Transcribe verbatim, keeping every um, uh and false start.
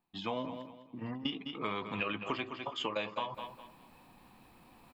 ils ont mis euh, comment dire, les projecteurs sur la F un.